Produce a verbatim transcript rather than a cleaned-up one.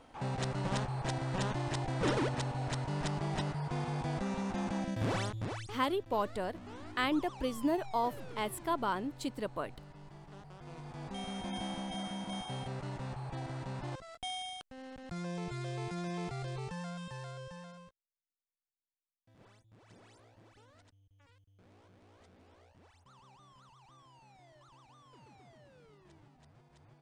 Harry Potter and the prisoner of Azkaban चित्रपट.